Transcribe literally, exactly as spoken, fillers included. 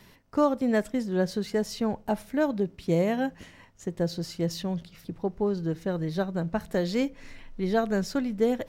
coordinatrice de l'association À Fleur de Pierre, cette association qui, qui propose de faire des jardins partagés, les jardins solidaires